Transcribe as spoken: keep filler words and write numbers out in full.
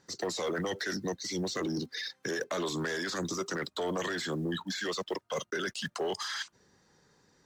responsable no, que no quisimos salir eh, a los medios antes de tener toda una revisión muy juiciosa por parte del equipo